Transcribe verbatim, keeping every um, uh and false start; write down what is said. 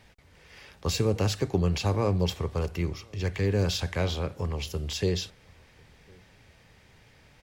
La seva tasca començava amb els preparatius, ja que era a sa casa on els dansers